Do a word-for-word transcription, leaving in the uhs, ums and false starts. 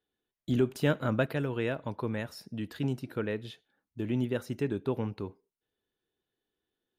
Il obtient un baccalauréat en commerce du Trinity College de l'Université de Toronto.